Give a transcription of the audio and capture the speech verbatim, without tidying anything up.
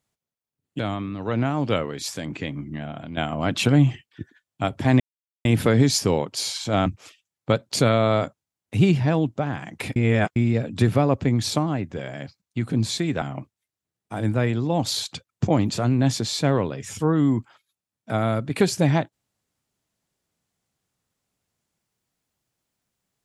Um, Ronaldo is thinking uh, now, actually. Uh, Penny for his thoughts. Um, but uh, he held back the, the uh, developing side there. You can see now. I mean, they lost points unnecessarily through uh, because they had